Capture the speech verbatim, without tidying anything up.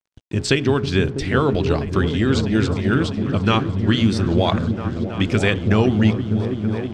And Saint George did a terrible job for years and years and years of not reusing the water because they had no re